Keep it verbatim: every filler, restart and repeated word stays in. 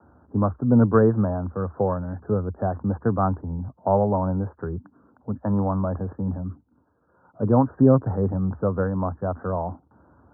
He must have been a brave man for a foreigner to have attacked Mister Bonteen all alone in the street, when anyone might have seen him. I don't feel to hate him so very much after all.